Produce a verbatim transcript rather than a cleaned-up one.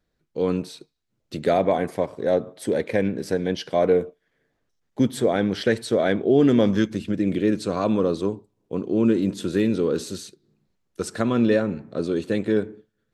und die Gabe einfach, ja, zu erkennen, ist ein Mensch gerade gut zu einem, schlecht zu einem, ohne man wirklich mit ihm geredet zu haben oder so und ohne ihn zu sehen, so. Es ist, das kann man lernen. Also ich denke,